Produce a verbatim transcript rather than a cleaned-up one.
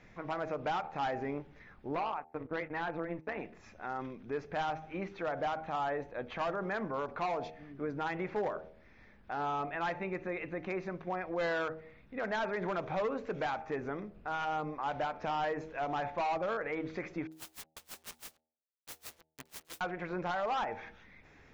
I find myself baptizing lots of great Nazarene saints. Um, this past Easter, I baptized a charter member of college who was ninety-four. Um, and I think it's a it's a case in point where, you know, Nazarenes weren't opposed to baptism. Um, I baptized uh, my father at age sixty-four. Nazarene his entire life.